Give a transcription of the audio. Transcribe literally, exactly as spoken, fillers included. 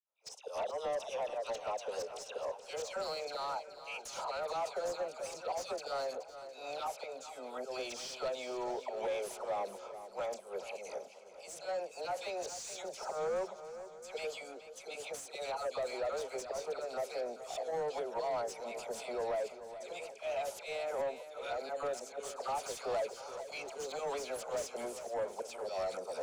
Still, I don't know if they have that much optimism still. They're certainly not a ton of optimism, but he's also done nothing to really shun you away from wanting to retain him. He's done nothing superb to make you to make him stand out above the others, but he's also done nothing horribly wrong to make him feel like, to make a fan or a member of the front office feel like, there's no reason for us to move forward with Terrell.